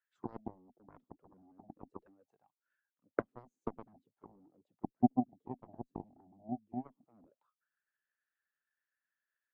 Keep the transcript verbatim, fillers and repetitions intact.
soit bah, combattre autour de lui-même, et cetera, et cetera. Donc parfois, ça peut être un petit peu, un petit peu plus compliqué, comme c'est une limite dure à battre.